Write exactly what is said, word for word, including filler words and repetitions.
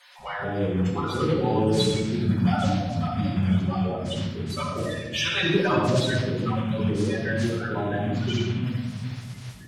What's the goal of this in the classroom? It's not being there's a lot of other stuff. Should they develop certain accountability standards for their own acquisition?